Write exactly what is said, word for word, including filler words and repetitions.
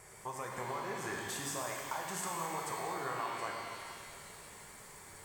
I was like, then what is it? She's like, I just don't know what to order. And I was like,